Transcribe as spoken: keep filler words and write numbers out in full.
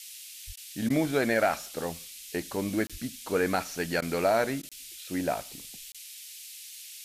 Il muso è nerastro e con due piccole masse ghiandolari sui lati.